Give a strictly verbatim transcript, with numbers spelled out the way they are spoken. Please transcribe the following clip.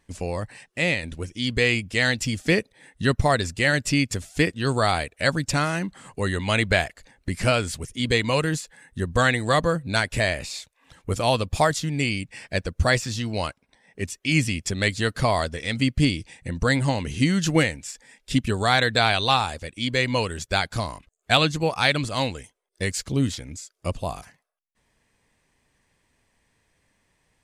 for. And with eBay Guarantee Fit, your part is guaranteed to fit your ride every time or your money back. Because with eBay Motors, you're burning rubber, not cash. With all the parts you need at the prices you want, it's easy to make your car the M V P and bring home huge wins. Keep your ride or die alive at ebay motors dot com. Eligible items only. Exclusions apply.